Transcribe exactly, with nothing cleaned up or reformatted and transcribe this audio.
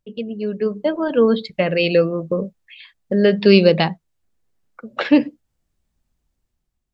लेकिन यूट्यूब पे वो रोस्ट कर रही लोगों को। मतलब तू ही बता।